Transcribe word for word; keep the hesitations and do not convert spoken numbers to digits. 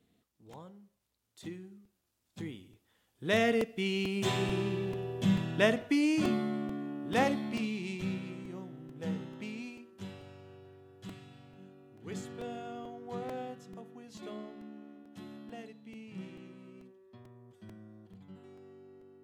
One, two, three. Let it be, let it be, let it be, oh, let it be. Whisper words of wisdom, let it be.